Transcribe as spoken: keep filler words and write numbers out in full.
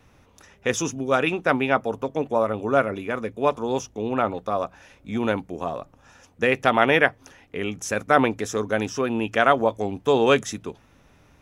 Jesús Bugarín también aportó con cuadrangular al ligar de cuatro dos con una anotada y una empujada. De esta manera, el certamen que se organizó en Nicaragua con todo éxito